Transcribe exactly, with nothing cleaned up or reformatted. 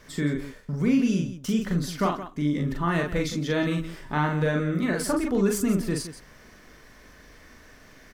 to really deconstruct the entire patient journey. And um, you know, some people listening to this